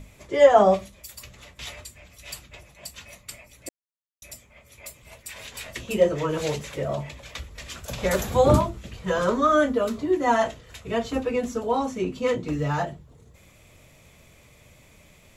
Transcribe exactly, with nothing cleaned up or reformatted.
Still. He doesn't want to hold still. Careful. Come on, don't do that. I got you up against the wall, so you can't do that.